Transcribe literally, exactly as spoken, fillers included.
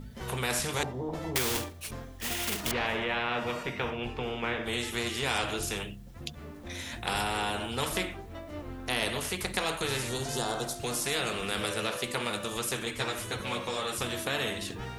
começa a invadir o rio. E aí a água fica um tom meio esverdeado, assim. Ah, não fica... É, não fica aquela coisa esverdeada, tipo um oceano, né? Mas ela fica... Você vê que ela fica com uma coloração diferente.